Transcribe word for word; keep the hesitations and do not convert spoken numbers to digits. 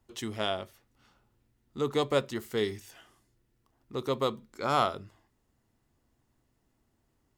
what you have. Look up at your faith. Look up at God.